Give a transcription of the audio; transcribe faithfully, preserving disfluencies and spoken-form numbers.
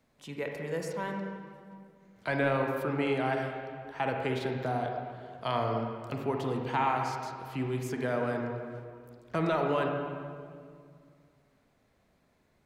Did you get through this time? I know for me, I had a patient that um, unfortunately passed a few weeks ago, and I'm not one